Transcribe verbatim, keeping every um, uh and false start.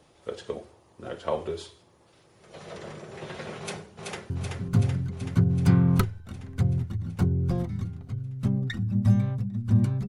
vertical note holders.